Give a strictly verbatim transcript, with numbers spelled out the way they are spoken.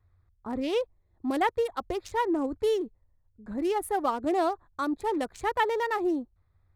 अरे, मला ती अपेक्षा नव्हती. घरी असं वागणं आमच्या लक्षात आलेलं नाही.